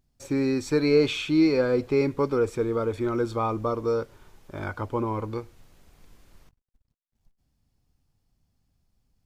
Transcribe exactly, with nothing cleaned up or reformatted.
Se, se riesci, hai tempo, dovresti arrivare fino alle Svalbard, eh, a Capo Nord.